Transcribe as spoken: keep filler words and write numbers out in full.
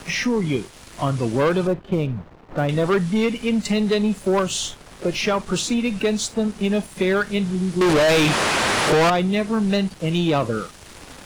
assure you, on the word of a king, that I never did intend any force, but shall proceed against them in a fair and legal way, for I never meant any other.